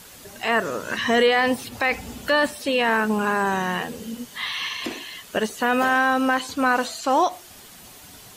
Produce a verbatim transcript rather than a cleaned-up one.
R, harian spek kesiangan bersama Mas Marso.